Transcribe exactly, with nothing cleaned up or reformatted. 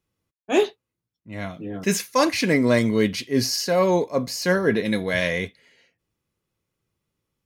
Right? Yeah. yeah. This functioning language is so absurd in a way.